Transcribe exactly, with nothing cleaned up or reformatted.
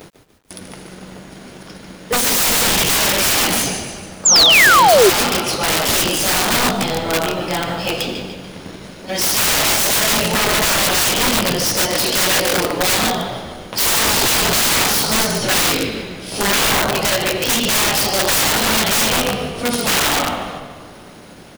This is Suzanne Services called It's by Louise Alma and Robbie McGowan-Hickey. There's seventy words on the screen that is that together for one, two, six, or three. Four, you gotta repeat that to the left and eight for five.